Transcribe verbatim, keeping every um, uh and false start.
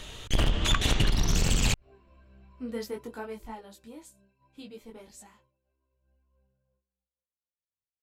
Desde tu cabeza a los pies y viceversa.